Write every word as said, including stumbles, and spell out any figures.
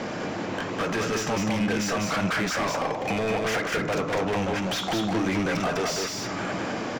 But this does not mean that some countries are more affected by the problem of school bullying than others.